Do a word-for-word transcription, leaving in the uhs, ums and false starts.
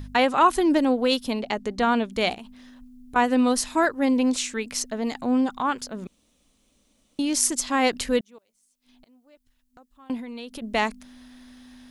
I have often been awakened at the dawn of day by the most heart-rending shrieks of an own aunt of mine. He used to tie up to a joist and whip upon her naked back